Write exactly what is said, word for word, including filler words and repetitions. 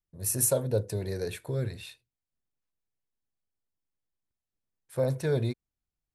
Você sabe da teoria das cores? Foi uma teoria.